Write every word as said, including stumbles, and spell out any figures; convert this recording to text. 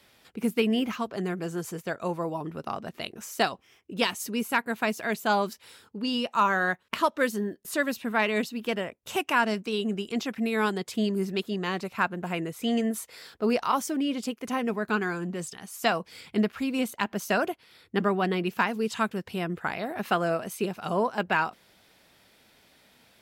because they need help in their businesses. They're overwhelmed with all the things. So yes, we sacrifice ourselves. We are helpers and service providers. We get a kick out of being the entrepreneur on the team who's making magic happen behind the scenes, but we also need to take the time to work on our own business. So in the previous episode, number one ninety-five, we talked with Pam Pryor, a fellow C F O, about